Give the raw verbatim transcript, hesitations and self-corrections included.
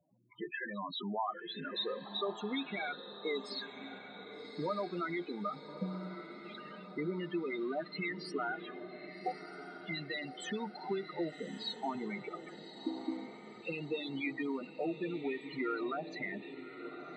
you're treading on some waters, you know. So, so to recap, it's one open on your doula. You're going to do a left hand slap, and then two quick opens on your angel. And then you do an open with your left hand,